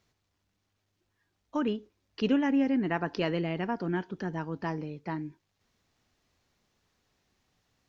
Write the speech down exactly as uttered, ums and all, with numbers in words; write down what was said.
Hori kirolariaren erabakia dela erabat onartuta dago taldeetan.